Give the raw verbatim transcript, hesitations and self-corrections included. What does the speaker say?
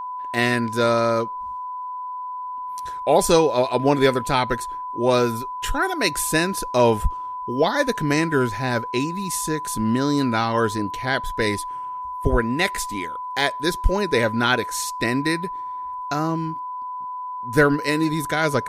And uh, also, uh, one of the other topics was trying to make sense of why the Commanders have eighty-six million dollars in cap space for next year. At this point, they have not extended um, their, any of these guys. Like